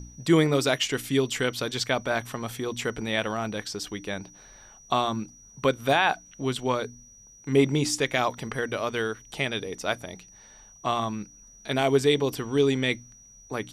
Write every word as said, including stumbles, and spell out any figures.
doing those extra field trips. I just got back from a field trip in the Adirondacks this weekend. Um, but that was what made me stick out compared to other candidates, I think. Um, and I was able to really make, like,